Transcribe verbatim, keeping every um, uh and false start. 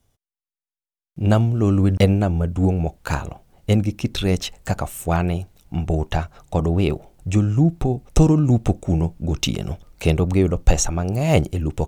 Nam Lolwe en nam maduong' mokalo. En gi kit rech kaka fwani, mbuta kod wiu. Jolupo thoro lupo kuno gotieno kendo giyudo pesa mang'eny e lupo